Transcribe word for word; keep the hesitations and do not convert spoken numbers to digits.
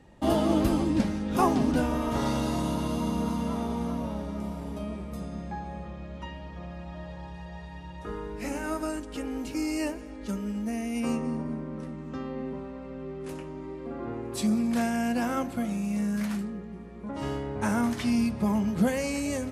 Hold on. Heaven can hear your name. Tonight I'm praying. I'll keep on praying.